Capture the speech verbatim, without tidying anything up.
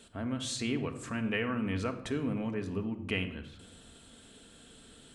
I must see what friend Aaron is up to and what his little game is.